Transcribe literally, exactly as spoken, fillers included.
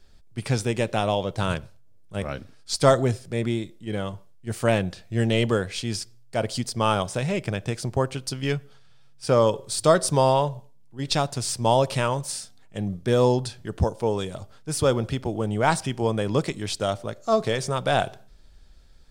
because they get that all the time. Like right. start with maybe, you know, your friend, your neighbor, she's got a cute smile. Say, hey, can I take some portraits of you? So start small, reach out to small accounts and build your portfolio. This way, when people, when you ask people and they look at your stuff, like, oh, okay, it's not bad.